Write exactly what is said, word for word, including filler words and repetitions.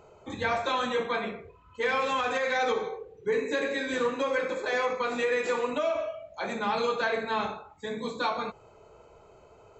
చేస్తామని చెప్పని కేవలం అదే కాదు బెంచ్ సర్కిల్ రెండో విడత ఫ్లైఓవర్ పనులు ఏదైతే ఉందో అది నాలుగో తారీఖున శంకుస్థాపన